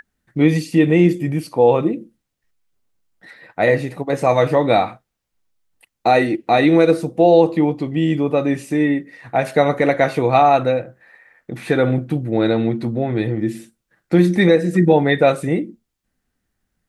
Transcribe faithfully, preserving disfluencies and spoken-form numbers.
Não existia nem isso de Discord. Aí a gente começava a jogar. Aí, aí um era suporte, o outro mid, o outro A D C. Aí ficava aquela cachorrada. Puxa, era muito bom, era muito bom mesmo isso. Tu já tivesse esse momento assim?